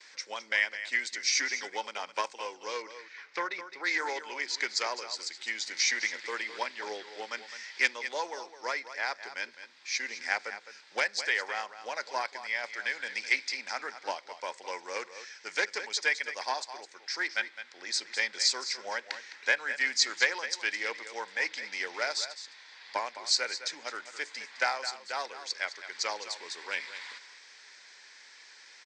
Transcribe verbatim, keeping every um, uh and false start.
One man accused of shooting a woman on Buffalo Road. thirty-three-year-old Luis Gonzalez is accused of shooting a thirty-one-year-old woman in the lower right abdomen. Shooting happened Wednesday around one o'clock in the afternoon in the eighteen hundred block of Buffalo Road. The victim was taken to the hospital for treatment. Police obtained a search warrant, then reviewed surveillance video before making the arrest. Bond was set at two hundred fifty thousand dollars after Gonzalez was arraigned.